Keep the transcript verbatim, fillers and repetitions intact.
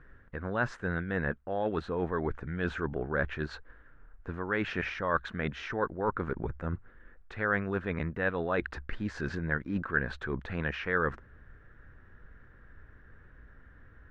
In less than a minute, all was over with the miserable wretches. The voracious sharks made short work of it with them, tearing living and dead alike to pieces in their eagerness to obtain a share of